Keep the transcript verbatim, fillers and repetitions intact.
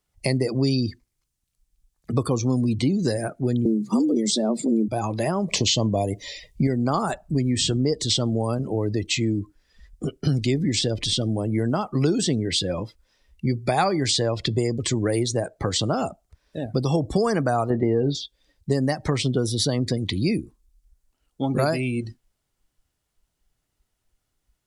And that we, because when we do that, when you humble yourself, when you bow down to somebody, you're not, when you submit to someone or that you give yourself to someone, you're not losing yourself. You bow yourself to be able to raise that person up. Yeah. But the whole point about it is then that person does the same thing to you. One good right? deed